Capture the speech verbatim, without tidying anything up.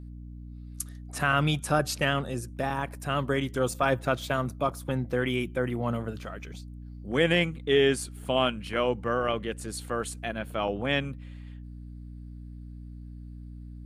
Tommy touchdown is back. Tom Brady throws five touchdowns. Bucs win thirty-eight thirty-one over the Chargers. Winning is fun. Joe Burrow gets his first N F L win.